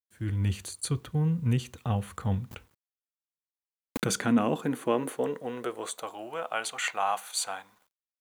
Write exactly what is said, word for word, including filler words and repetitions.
Gefühl, nichts zu tun, nicht aufkommt. Das kann auch in Form von unbewusster Ruhe, also Schlaf, sein.